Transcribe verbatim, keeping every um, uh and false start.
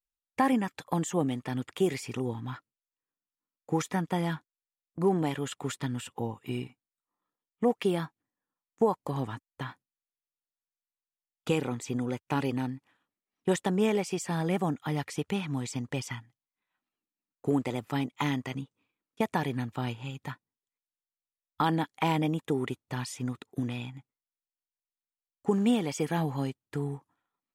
Tarinat on suomentanut Kirsi Luoma. Kustantaja Gummerus Kustannus Oy. Lukija Vuokko Hovatta. Kerron sinulle tarinan, josta mielesi saa levon ajaksi pehmoisen pesän. Kuuntele vain ääntäni ja tarinan vaiheita. Anna ääneni tuudittaa sinut uneen. Kun mielesi rauhoittuu,